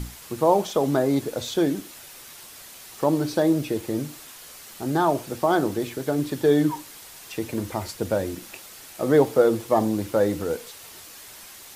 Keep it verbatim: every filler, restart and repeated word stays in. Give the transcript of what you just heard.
We've also made a soup from the same chicken, and now for the final dish we're going to do chicken and pasta bake, a real firm family favourite.